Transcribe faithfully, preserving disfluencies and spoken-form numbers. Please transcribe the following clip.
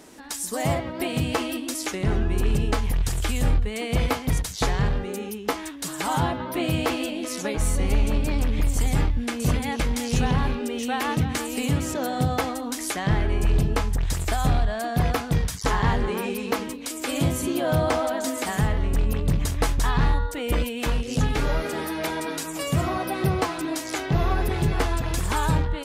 Sweat beats fill me, Cupid's shot me, my heart beats racing, tempt me, try me, feel so exciting, thought of highly, it's yours entirely, I'll be